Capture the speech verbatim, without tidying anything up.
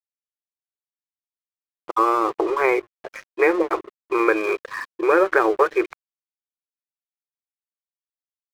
Ờ, cũng hay. Nếu mà mình mới bắt đầu á thì